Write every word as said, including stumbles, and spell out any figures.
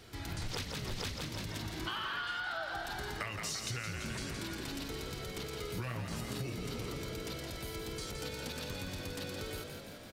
Outstanding. Round four.